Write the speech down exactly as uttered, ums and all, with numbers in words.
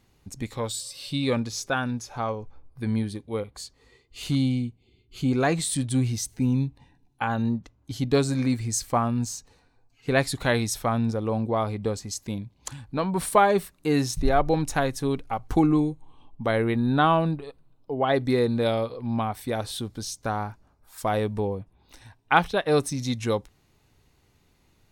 It's because he understands how the music works. He he likes to do his thing, and he doesn't leave his fans. He likes to carry his fans along while he does his thing. Number five is the album titled Apollo by renowned Y B N L Mafia superstar Fireboy. After L T G dropped